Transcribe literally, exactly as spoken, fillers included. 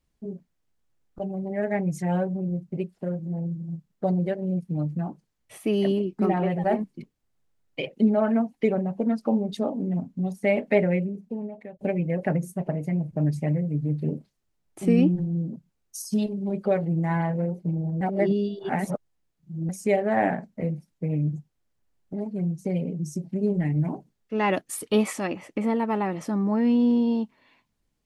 Sí, como muy organizados, muy estrictos, muy- con ellos mismos, ¿no? Sí, La verdad, completamente. eh, no, no, digo, no conozco mucho, no, no sé, pero he visto uno que otro video que a veces aparece en los comerciales de YouTube. Sí, Y sí, muy coordinados, muy, la verdad, y hay demasiada, este, ¿cómo se dice? Disciplina, ¿no? claro, s- eso es, esa es la palabra, son muy,